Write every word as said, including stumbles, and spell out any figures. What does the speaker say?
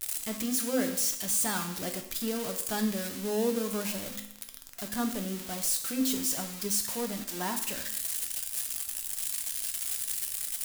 At these words, a sound like a peal of thunder rolled overhead, accompanied by screeches of discordant laughter.